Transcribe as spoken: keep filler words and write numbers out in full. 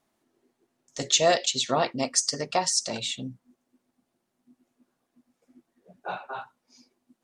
The church is right next to the gas station.